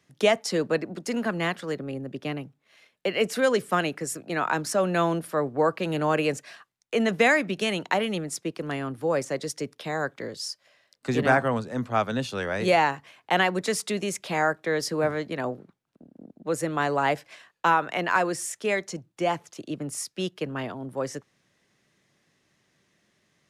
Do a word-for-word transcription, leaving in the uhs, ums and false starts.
get to, but it didn't come naturally to me in the beginning. It, it's really funny because, you know, I'm so known for working in audience. In the very beginning, I didn't even speak in my own voice. I just did characters. Because you your know? background was improv initially, right? Yeah. And I would just do these characters, whoever, you know, was in my life. Um, and I was scared to death to even speak in my own voice.